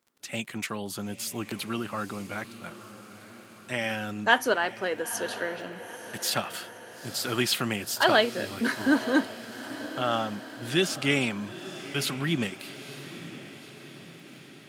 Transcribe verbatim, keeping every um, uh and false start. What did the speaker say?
tank controls, and it's like it's really hard going back to that. And that's what I played, the Switch version. It's tough. It's at least for me. It's tough. I liked it. Like, oh. um, this game, this remake,